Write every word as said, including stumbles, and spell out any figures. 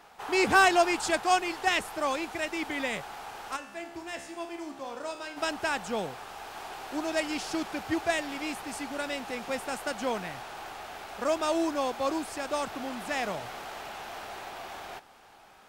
Mihajlovic con il destro, incredibile. Al ventunesimo minuto Roma in vantaggio. Uno degli shoot più belli visti sicuramente in questa stagione. Roma uno, Borussia Dortmund zero.